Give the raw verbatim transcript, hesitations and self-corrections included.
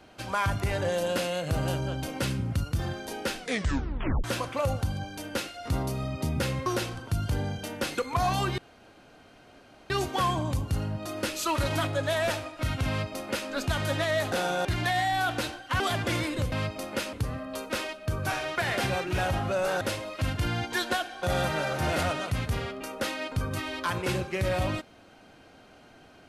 My dinner and you my clothes. The more you, you want, so there's nothing there. There's nothing there. Nothing there. I need a bag of love. There's nothing. I need a girl.